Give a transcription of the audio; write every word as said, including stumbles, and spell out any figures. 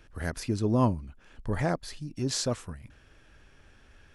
Perhaps he is alone. Perhaps he is suffering.